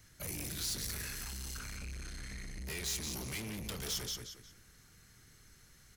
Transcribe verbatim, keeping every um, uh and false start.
Es momento de eso.